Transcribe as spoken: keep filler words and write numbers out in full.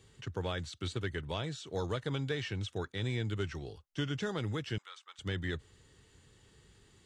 to provide specific advice or recommendations for any individual. To determine which investments may be